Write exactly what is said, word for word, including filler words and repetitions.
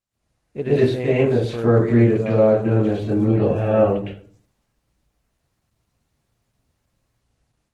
It is famous for a breed of dog known as the Moodle Hound.